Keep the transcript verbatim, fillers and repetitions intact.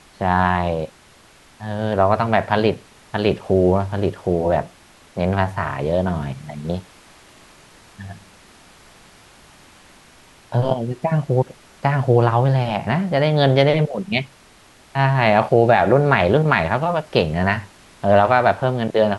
ใช่เออเราก็ต้องแบบผลิตผลิตครูนะผลิตครูแบบเน้นภาษาเยอะหน่อยอะไรอย่างนี้เออจะจ้างครูจ้างครูเราไปแหละนะจะได้เงินจะได้หมดไงใช่เอาครูแบบรุ่นใหม่รุ่นใหม่เขาก็แบบเก่งนะนะเออเราก็แบบเพิ่มเงินเดือน